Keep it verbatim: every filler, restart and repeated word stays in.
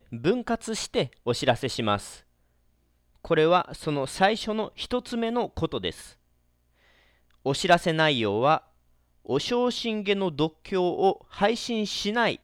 分割してお知らせします。これはその最初の一つ目のことです。お知らせ内容は、お小心下の読経を配信しない